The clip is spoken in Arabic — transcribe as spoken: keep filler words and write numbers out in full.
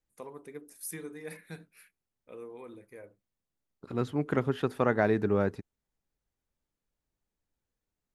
طالما انت جبت في السيره دي انا بقول لك يعني. خلاص، ممكن اخش اتفرج عليه دلوقتي.